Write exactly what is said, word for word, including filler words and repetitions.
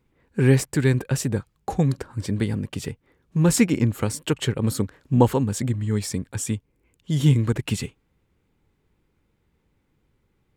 Restaurant ꯑꯁꯤꯗ ꯈꯣꯡ ꯊꯥꯡꯖꯤꯟꯕ ꯌꯥꯝꯅ ꯀꯤꯖꯩ꯫ ꯃꯁꯤꯒꯤ ꯏꯟꯐ꯭ꯔꯥꯁ꯭ꯇ꯭ꯔꯛꯆꯔ ꯑꯃꯁꯨꯡ ꯃꯐꯝ ꯑꯁꯤꯒꯤ ꯃꯤꯑꯣꯏꯁꯤꯡ ꯑꯁꯤ ꯌꯦꯡꯕꯗ ꯀꯤꯖꯩ꯫